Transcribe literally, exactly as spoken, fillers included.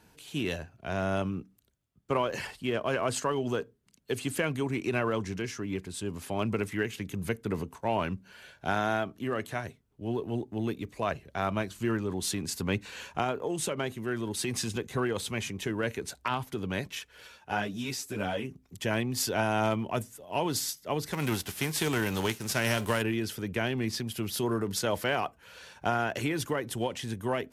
care. Um, but I, yeah, I, I struggle that if you're found guilty N R L judiciary, you have to serve a fine. But if you're actually convicted of a crime, um, you're okay. We'll, we'll, we'll let you play. Uh, makes very little sense to me. Uh, also making very little sense is Nick Kyrgios smashing two rackets after the match uh, yesterday. James, um, I, I was I was coming to his defence earlier in the week and saying how great it is for the game. He seems to have sorted himself out. Uh, he is great to watch. He's a great